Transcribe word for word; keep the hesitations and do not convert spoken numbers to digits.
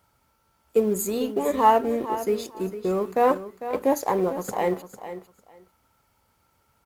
In Siegen haben sich die Bürger etwas anderes einfallen lassen.